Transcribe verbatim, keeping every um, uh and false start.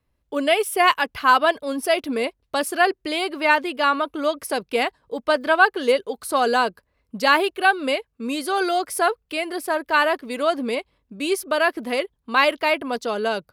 उन्नैस सए अठाबन उनसठि मे पसरल प्लेग व्याधि गामक लोकसबकेँ उपद्रवक लेल उकसौलक, जाहि क्रममे मिजो लोकसब केन्द्र सरकारक विरोधमे बीस बरख धरि मारि काटि मचौलक।